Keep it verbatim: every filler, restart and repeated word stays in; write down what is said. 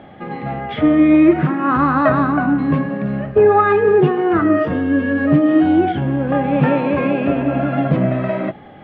池塘鸳鸯戏水。